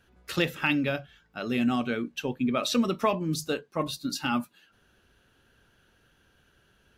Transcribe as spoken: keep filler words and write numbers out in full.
cliffhanger, uh, Leonardo talking about some of the problems that Protestants have